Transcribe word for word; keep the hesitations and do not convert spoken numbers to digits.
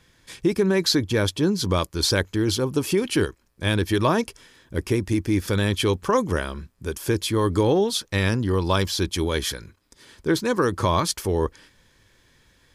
He can make suggestions about the sectors of the future, and if you'd like, a K P P Financial program that fits your goals and your life situation. There's never a cost for